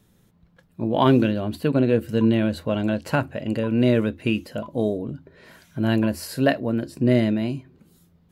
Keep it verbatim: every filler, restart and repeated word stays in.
Well, what I'm going to do, I'm still going to go for the nearest one. I'm going to tap it and go near repeater all, and then I'm going to select one that's near me,